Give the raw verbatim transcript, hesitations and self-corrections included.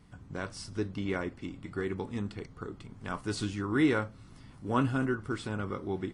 That's the D I P, degradable intake protein. Now if this is urea, one hundred percent of it will be